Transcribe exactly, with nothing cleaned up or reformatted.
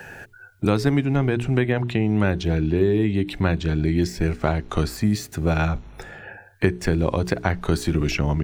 لازم میدونم بهتون بگم که این مجله یک مجله صرف عکاسی است و اطلاعات عکاسی رو به شما